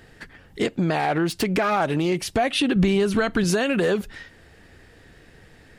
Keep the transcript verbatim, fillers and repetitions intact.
It matters to God, and he expects you to be his representative